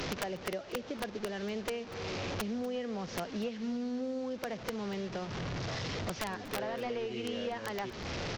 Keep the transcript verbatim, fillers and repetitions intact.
musicales, pero este particularmente es muy hermoso y es muy para este momento. O sea, para darle alegría a la